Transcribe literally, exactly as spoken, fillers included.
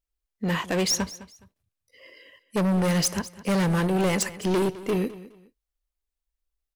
nähtävissä. Ja mun mielestä elämään yleensäkin liittyy